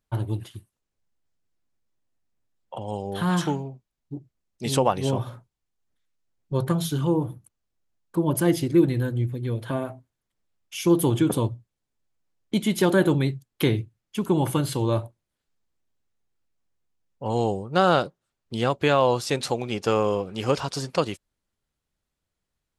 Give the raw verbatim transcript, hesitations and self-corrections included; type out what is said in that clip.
他的问题。哦，他，出，我你说吧，你说。我我当时候跟我在一起六年的女朋友，她说走就走，一句交代都没给，就跟我分手了。哦，那你要不要先从你的你和他之间到底